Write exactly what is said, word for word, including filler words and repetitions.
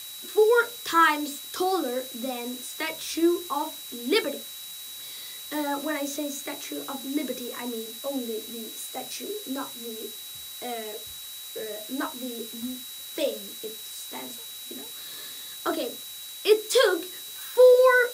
four times taller than Statue of Liberty. Uh, when I say Statue of Liberty, I mean only the statue, not the uh, uh, not the thing it stands for, you know. Okay, it took four